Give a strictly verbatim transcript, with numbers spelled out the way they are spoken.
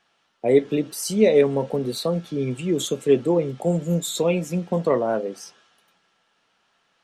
A epilepsia é uma condição que envia o sofredor em convulsões incontroláveis.